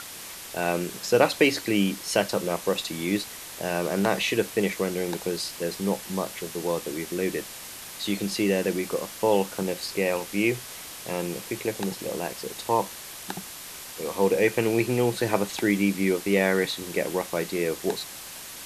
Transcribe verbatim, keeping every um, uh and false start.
Um, so that's basically set up now for us to use, um, and that should have finished rendering because there's not much of the world that we've loaded. So you can see there that we've got a full kind of scale view, and if we click on this little X at the top, we'll hold it open, and we can also have a three D view of the area so we can get a rough idea of what's